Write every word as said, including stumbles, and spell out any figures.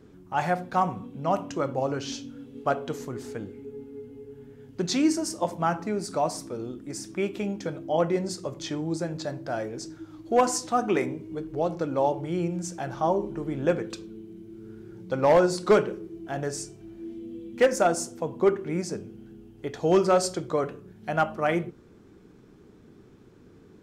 I have come not to abolish, but to fulfill. The Jesus of Matthew's Gospel is speaking to an audience of Jews and Gentiles who are struggling with what the law means and how do we live it. The law is good and is, gives us for good reason. It holds us to good and upright